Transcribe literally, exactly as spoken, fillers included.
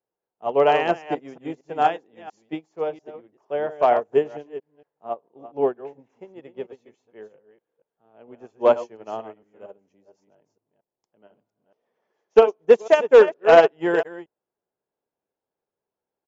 Uh, Lord, I ask that you would use tonight, that you would speak to us, that you would clarify our vision. Uh, Lord, continue to give us your Spirit. Uh, and we just bless you and honor you for that in Jesus' name. Amen. So this chapter, uh, you're